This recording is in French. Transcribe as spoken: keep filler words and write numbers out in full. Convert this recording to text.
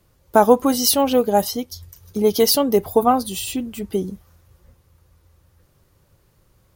Par opposition géographique, il est question des provinces du sud du pays.